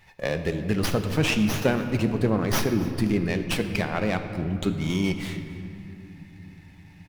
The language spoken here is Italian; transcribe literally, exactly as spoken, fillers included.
eh, del, dello Stato fascista e che potevano essere utili nel cercare appunto di